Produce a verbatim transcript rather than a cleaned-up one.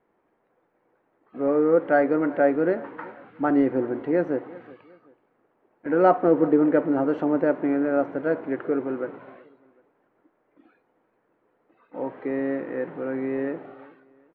Try করবেন, try করে বানিয়ে ফেলবেন। ঠিক আছে, এটা হলো আপনার উপর ডিপেন্ড করে, আপনার হাতের সময়তে আপনি রাস্তাটা ক্রিয়েট করে ফেলবেন। ওকে, এরপরে গিয়ে